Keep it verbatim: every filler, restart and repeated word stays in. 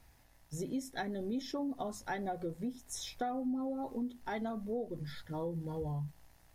Sie ist eine Mischung aus einer Gewichtsstaumauer und einer Bogenstaumauer.